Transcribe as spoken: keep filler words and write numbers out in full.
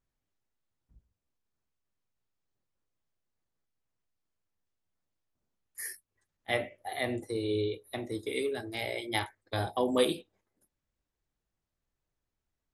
em em thì em thì chủ yếu là nghe nhạc ờ, Âu Mỹ.